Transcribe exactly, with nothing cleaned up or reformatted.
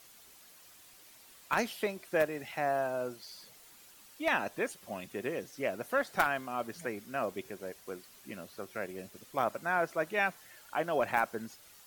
I think that it has... Yeah, at this point it is. Yeah, the first time, obviously, no, because I was, you know, still trying to get into the plot. But now it's like, yeah, I know what happens.